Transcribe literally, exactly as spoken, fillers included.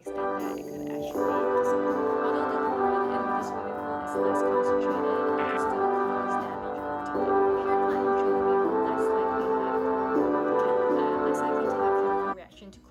extent that it could actually dissolve. Although the chlorine in the swimming pool is less concentrated, it can still cause damage over time. Pure chlorine should be less likely have uh, less likely to have chemical reaction to